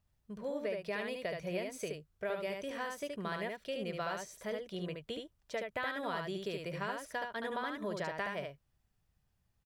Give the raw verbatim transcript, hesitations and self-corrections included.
भूवैज्ञानिक अध्ययन से प्रागैतिहासिक मानव के निवास स्थल की मिट्टी, चट्टानों आदि के इतिहास का अनुमान हो जाता है।